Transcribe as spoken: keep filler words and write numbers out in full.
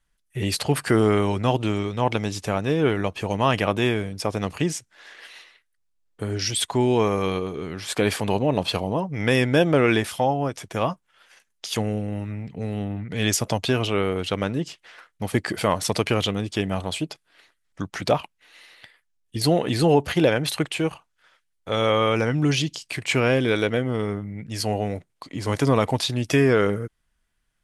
Et il se trouve que au nord de, au nord de la Méditerranée, euh, l'Empire romain a gardé euh, une certaine emprise euh, jusqu'au euh, jusqu'à l'effondrement de l'Empire romain. Mais même euh, les Francs, et cetera, qui ont, ont et les Saint-Empires ge- germaniques n'ont fait que, enfin, Saint-Empire germanique qui a émergé ensuite, plus plus tard, ils ont ils ont repris la même structure, euh, la même logique culturelle, la même, euh, ils ont ils ont été dans la continuité. euh,